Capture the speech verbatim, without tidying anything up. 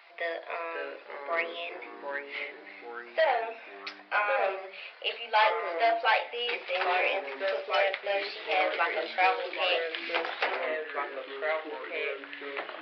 the um the, um, brand. brand. So, um, if you like um, stuff like this and you're into cookware stuff, she has like a travel pack. She has like a travel pack.